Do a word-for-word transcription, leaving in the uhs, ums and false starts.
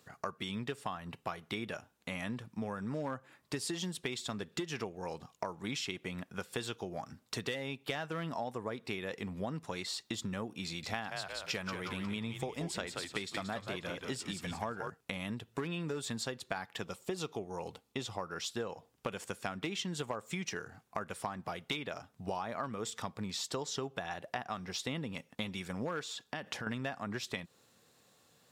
are being defined by data, and, more and more, decisions based on the digital world are reshaping the physical one. Today, gathering all the right data in one place is no easy task. task. Generating, Generating meaningful, meaningful insights, insights based, based on that, on that data, data is, is even harder. harder. And bringing those insights back to the physical world is harder still. But if the foundations of our future are defined by data, why are most companies still so bad at understanding it? And even worse, at turning that understanding